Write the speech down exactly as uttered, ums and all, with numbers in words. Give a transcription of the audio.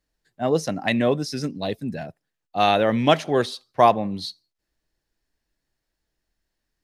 Now, listen, I know this isn't life and death. Uh, there are much worse problems